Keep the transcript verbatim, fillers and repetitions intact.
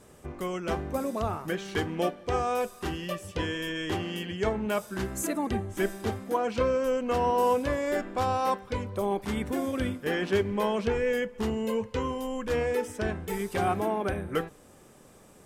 Chocolat, poil au bras. Mais chez mon pâtissier, il y en a plus. C'est vendu. C'est pourquoi je n'en ai pas pris. Tant pis pour lui. Et j'ai mangé pour tout dessert du camembert. Le